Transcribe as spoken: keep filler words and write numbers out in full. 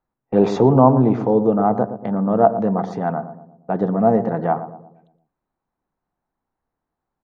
El seu nom li fou donat en honor de Marciana, la germana de Trajà.